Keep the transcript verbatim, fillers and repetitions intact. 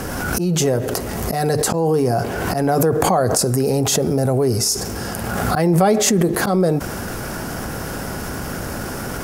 Egypt, Anatolia, and other parts of the ancient Middle East. I invite you to come and